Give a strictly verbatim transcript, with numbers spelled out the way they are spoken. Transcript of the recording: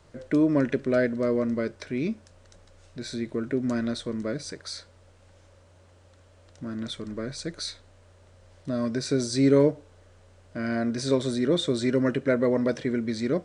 two multiplied by one by three, this is equal to minus one by six. Minus one by six. Now this is zero and this is also zero, so zero multiplied by one by three will be zero.